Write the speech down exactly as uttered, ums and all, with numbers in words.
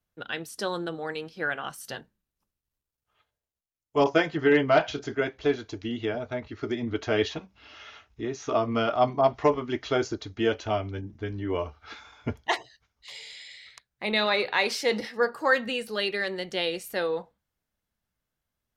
I'm still in the morning here in Austin. Well, thank you very much. It's a great pleasure to be here. Thank you for the invitation. Yes, I'm uh, I'm, I'm probably closer to beer time than, than you are. I know I, I should record these later in the day, so